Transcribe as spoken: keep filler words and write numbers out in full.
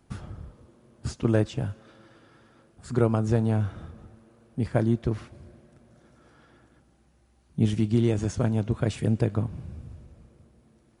stulecia zgromadzenia Michalitów niż Wigilia zesłania Ducha Świętego.